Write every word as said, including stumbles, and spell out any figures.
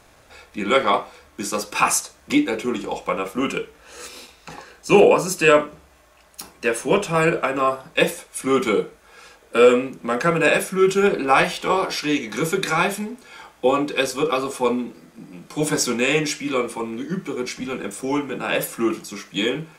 die Löcher, bis das passt. Geht natürlich auch bei einer Flöte. So, was ist der, der Vorteil einer F-Flöte? Ähm, man kann mit der F-Flöte leichter schräge Griffe greifen und es wird also von professionellen Spielern, von geübteren Spielern empfohlen, mit einer F-Flöte zu spielen.